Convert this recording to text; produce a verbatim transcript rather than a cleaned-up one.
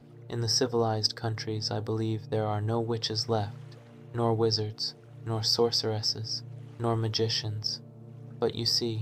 In the civilized countries I believe there are no witches left, nor wizards, nor sorceresses, nor magicians. But you see,